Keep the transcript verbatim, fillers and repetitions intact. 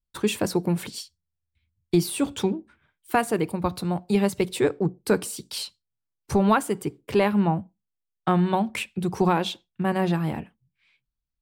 autruche face au conflit. Et surtout, face à des comportements irrespectueux ou toxiques. Pour moi, c'était clairement un manque de courage managérial.